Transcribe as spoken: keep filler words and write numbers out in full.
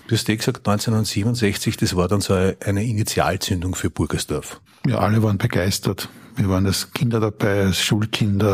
Du hast ja gesagt, neunzehnhundertsiebenundsechzig, das war dann so eine Initialzündung für Burgersdorf. Ja, alle waren begeistert. Wir waren als Kinder dabei, als Schulkinder.